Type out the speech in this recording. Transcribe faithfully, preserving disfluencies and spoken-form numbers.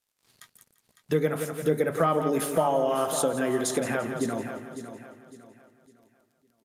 they're gonna they're gonna probably fall off. So now you're just gonna have you know